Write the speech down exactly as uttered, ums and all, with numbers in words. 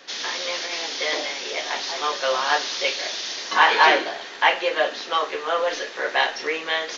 I never have done that yet. I smoke a lot of cigarettes. I, I, I give up smoking, what was it, for about three months?